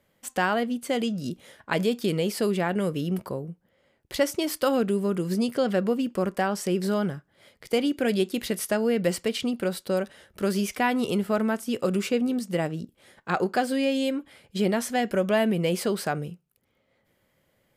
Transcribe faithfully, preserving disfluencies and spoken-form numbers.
stále více lidí a děti nejsou žádnou výjimkou. Přesně z toho důvodu vznikl webový portál SafeZóna, který pro děti představuje bezpečný prostor pro získání informací o duševním zdraví a ukazuje jim, že na své problémy nejsou sami.